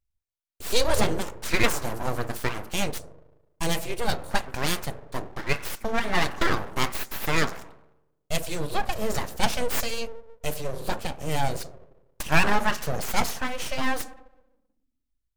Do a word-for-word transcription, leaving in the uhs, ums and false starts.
He was a net positive over the five games. And if you do a quick glance at the box score, you're like, oh, that's solid. If you look at his efficiency, if you look at his turnovers to assist ratios,